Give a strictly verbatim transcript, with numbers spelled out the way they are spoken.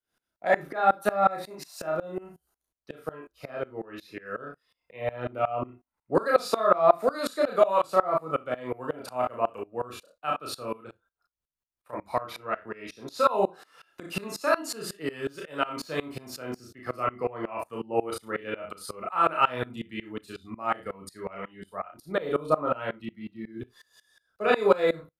I've got, uh, I think, seven different categories here. And um, we're going to start off, we're just going to go out, start off with a bang. We're going to talk about the worst episode from Parks and Recreation. So, the consensus is, and I'm saying consensus because I'm going off the lowest rated episode on IMDb, which is my go-to. I don't use Rotten Tomatoes. I'm an IMDb dude. But anyway,